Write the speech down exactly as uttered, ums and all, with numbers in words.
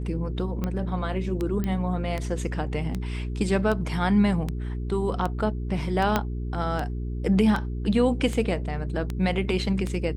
हूँ, तो मतलब हमारे जो गुरु हैं वो हमें ऐसा सिखाते हैं कि जब आप ध्यान में हो तो आपका पहला ध्यान, योग किसे कहते हैं, मतलब मेडिटेशन किसे कहते हैं